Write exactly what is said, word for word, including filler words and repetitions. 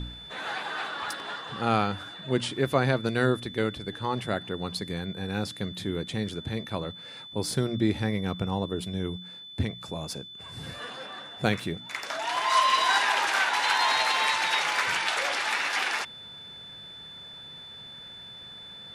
Uh, which, if I have the nerve to go to the contractor once again and ask him to uh, change the paint color, will soon be hanging up in Oliver's new pink closet. Thank you.